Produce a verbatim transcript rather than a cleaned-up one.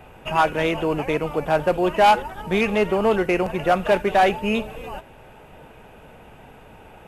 भाग रहे दो लुटेरों को धर दबोचा। भीड़ ने दोनों लुटेरों की जमकर पिटाई की।